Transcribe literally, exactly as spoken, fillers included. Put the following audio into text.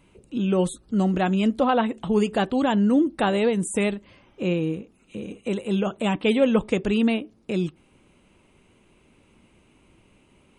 los nombramientos a la judicatura nunca deben ser eh, eh, el, el, el, aquellos en los que prime el